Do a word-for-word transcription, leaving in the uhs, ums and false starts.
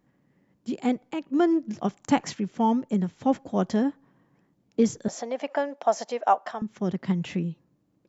the enactment of tax reform in the fourth quarter is a significant positive outcome for the country